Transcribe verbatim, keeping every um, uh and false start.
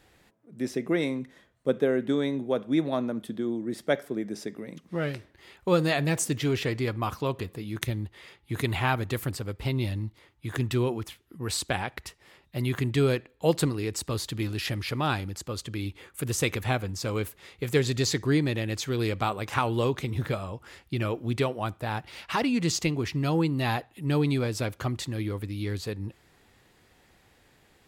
disagreeing, but they're doing what we want them to do, respectfully disagreeing. Right. Well, and, that, and that's the Jewish idea of machloket, that you can you can have a difference of opinion, you can do it with respect, and you can do it, ultimately, it's supposed to be l'shem shamayim. It's supposed to be for the sake of heaven. So if if there's a disagreement and it's really about like how low can you go, you know, we don't want that. How do you distinguish, knowing that, knowing you as I've come to know you over the years, and